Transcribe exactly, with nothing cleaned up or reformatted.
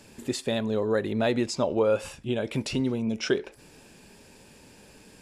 this family already. Maybe it's not worth, you know, continuing the trip.